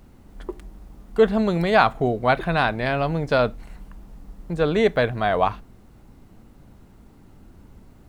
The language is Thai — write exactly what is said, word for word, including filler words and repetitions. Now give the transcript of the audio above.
ก็ถ้ามึงไม่อยากผูกมัดขนาดเนี้ยแล้วมึงจะมึงจะรีบไปทำไมวะ